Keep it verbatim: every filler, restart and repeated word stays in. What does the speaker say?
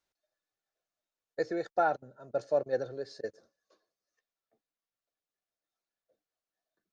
Beth yw eich barn am berfformiad yr hwylusydd?